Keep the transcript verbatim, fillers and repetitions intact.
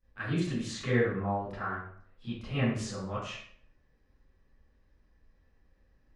I used to be scared of him all the time. He'd tan me so much.